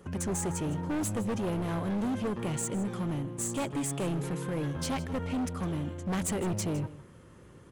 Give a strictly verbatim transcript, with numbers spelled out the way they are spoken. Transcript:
Capital city. Pause the video now and leave your guess in the comments. Get this game for free. Check the pinned comment. Mata Utu.